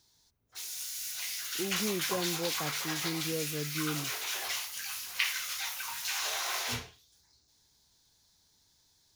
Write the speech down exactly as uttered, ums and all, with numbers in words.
Ugwu nke mbụ kacha ugwu ndị ọzọ dị elu.